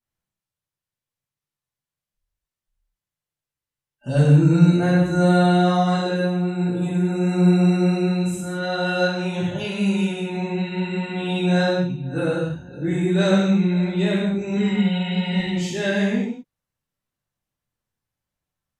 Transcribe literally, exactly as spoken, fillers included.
هل أتى على الإنسان حين من الدهر لم يكن شيئا